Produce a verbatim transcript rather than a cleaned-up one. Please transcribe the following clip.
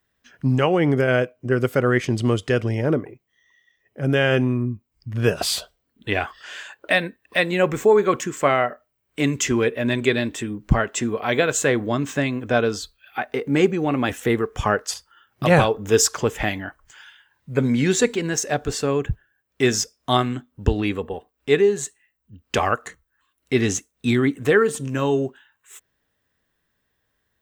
knowing that they're the Federation's most deadly enemy. And then this. Yeah. And, and you know, before we go too far into it and then get into part two, I got to say one thing that is, it may be one of my favorite parts yeah. about this cliffhanger. The music in this episode is unbelievable. It is dark. It is eerie. There is no